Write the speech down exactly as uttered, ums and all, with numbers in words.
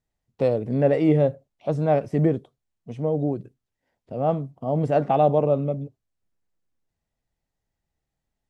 تالت ان الاقيها تحس انها سبيرتو مش موجوده. تمام، هقوم سالت عليها بره المبنى.